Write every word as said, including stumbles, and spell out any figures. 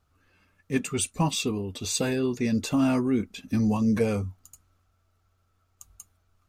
It was possible to sail the entire route in one go.